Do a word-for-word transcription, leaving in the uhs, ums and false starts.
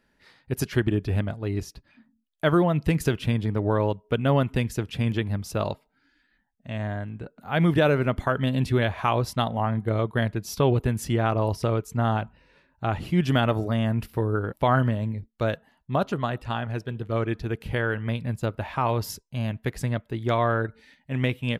It's attributed to him at least. Everyone thinks of changing the world, but no one thinks of changing himself. And I moved out of an apartment into a house not long ago, granted still within Seattle, so it's not a huge amount of land for farming, but much of my time has been devoted to the care and maintenance of the house and fixing up the yard and making it